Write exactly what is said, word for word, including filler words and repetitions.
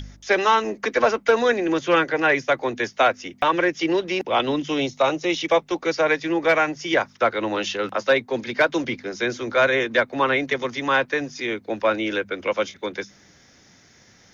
semna în câteva săptămâni în măsura în care n-a existat contestații. Am reținut din anunțul instanței și faptul că s-a reținut garanția, dacă nu mă înșel. Asta e complicat un pic, în sensul în care de acum înainte vor fi mai atenți companiile pentru a face contestații.